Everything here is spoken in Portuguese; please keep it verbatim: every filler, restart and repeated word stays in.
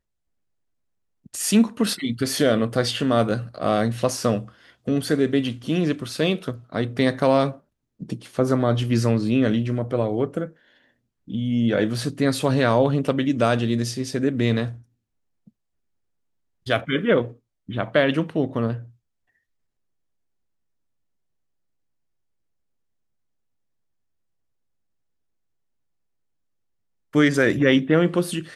cinco por cento esse ano está estimada a inflação. Com um C D B de quinze por cento, aí tem aquela. Tem que fazer uma divisãozinha ali de uma pela outra. E aí você tem a sua real rentabilidade ali desse C D B, né? Já perdeu. Já perde um pouco, né? Pois é, e aí tem o imposto de.